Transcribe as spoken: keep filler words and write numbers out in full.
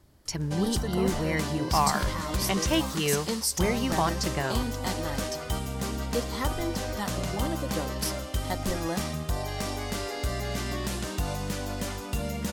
to meet you where you are and take you where you want to go. And at night, it happened that one of the goats had been left